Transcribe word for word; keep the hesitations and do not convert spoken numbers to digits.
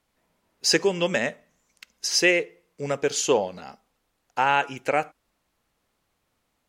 Secondo me, se una persona ha i tratti